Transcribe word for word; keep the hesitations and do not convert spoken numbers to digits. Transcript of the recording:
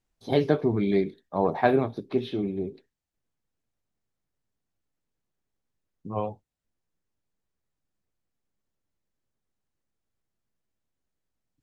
مستحيل تاكله بالليل، او الحاجه ما بتتاكلش بالليل. اه.